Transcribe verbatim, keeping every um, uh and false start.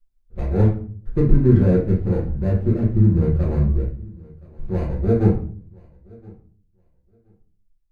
того, что приближается срок сдачи очередной колонки. Слава Богу,